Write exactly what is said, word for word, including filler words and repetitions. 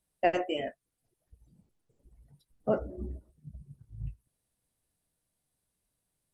tiene.